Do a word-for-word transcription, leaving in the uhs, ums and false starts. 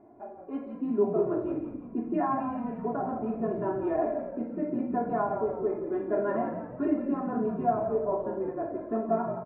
H की local machine. इसके आगे ये जो छोटा सा तीर का निशान दिया है, इस पे क्लिक करके आपको इसको एक्सपेंड करना है। फिर इसके अंदर नीचे आपको एक ऑप्शन मिलेगा सिस्टम का।